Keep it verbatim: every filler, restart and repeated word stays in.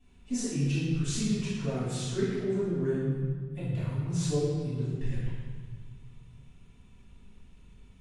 His agent proceeded to drive straight over the rim and down the slope into the pit.